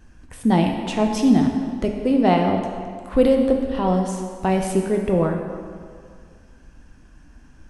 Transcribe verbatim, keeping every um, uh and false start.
X-Night Troutina, thickly veiled, quitted the palace by a secret door.